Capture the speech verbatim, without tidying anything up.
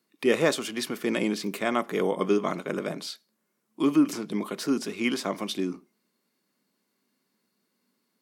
Det er her, socialisme finder en af sine kerneopgaver og vedvarende relevans. Udvidelsen af demokratiet til hele samfundslivet.